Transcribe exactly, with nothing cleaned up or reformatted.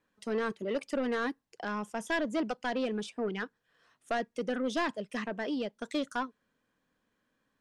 فوتونات والإلكترونات، فصارت زي البطارية المشحونة. فالتدرجات الكهربائية الدقيقة